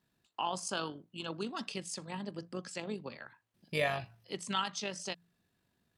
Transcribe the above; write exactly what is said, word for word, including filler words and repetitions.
Also, you know, we want kids surrounded with books everywhere. Yeah. It's not just a